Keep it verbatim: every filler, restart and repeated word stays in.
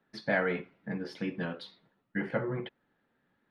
Sperry in the Sleep Notes, referring to